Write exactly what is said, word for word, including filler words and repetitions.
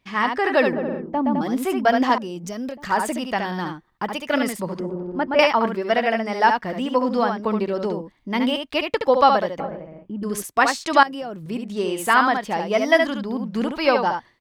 ಹ್ಯಾಕರ್‌ಗಳು ತಮ್ಮ ಮನ್ಸಿಗ್ ಬಂದ್ ಹಾಗೆ ಜನ್ರ ಖಾಸಗಿತನನ ಅತಿಕ್ರಮಿಸ್ಬಹುದು ಮತ್ತೆ ಅವ್ರ ವಿವರಗಳನ್ನೆಲ್ಲ ಕದೀಬಹುದು ಅನ್ಕೊಂಡಿರೋದು ನಂಗೆ ಕೆಟ್ಟ್ ಕೋಪ ಬರುತ್ತೆ. ಇದು ಸ್ಪಷ್ಟವಾಗಿ ಅವ್ರ್ ವಿದ್ಯೆ, ಸಾಮರ್ಥ್ಯ ಎಲ್ಲದ್ರದ್ದೂ ದುರುಪಯೋಗ.